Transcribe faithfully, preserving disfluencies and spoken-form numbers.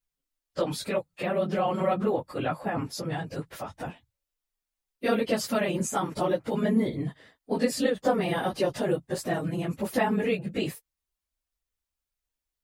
De skrockar och drar några blåkulla skämt som jag inte uppfattar. Jag lyckas föra in samtalet på menyn och det slutar med att jag tar upp beställningen på fem ryggbiff